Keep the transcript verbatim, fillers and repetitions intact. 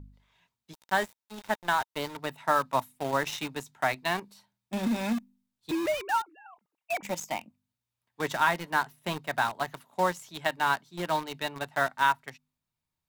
because he had not been with her before she was pregnant. Mm-hmm. He Interesting. Which I did not think about. Like, of course, he had not, he had only been with her after she